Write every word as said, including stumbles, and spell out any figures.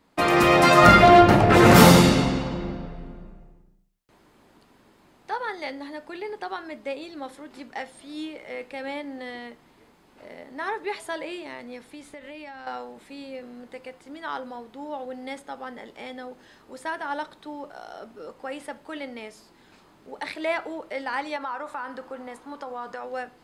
طبعا لان احنا كلنا طبعا متضايقين، المفروض يبقى في كمان نعرف بيحصل ايه، يعني في سريه وفي متكتمين على الموضوع، والناس طبعا قلقانه، وسعد علاقته كويسه بكل الناس، واخلاقه العاليه معروفه عند كل الناس، متواضع